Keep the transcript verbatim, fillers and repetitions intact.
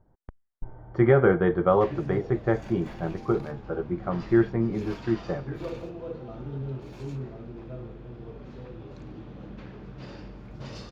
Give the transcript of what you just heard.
Together they developed the basic techniques and equipment that have become piercing industry standards.